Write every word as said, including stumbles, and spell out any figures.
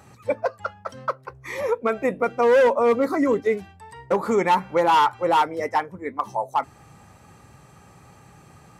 มันติดประตูเออไม่ค่อยอยู่จริงแล้วคือนะเวลาเวลามีอาจารย์คนอื่นมาขอความ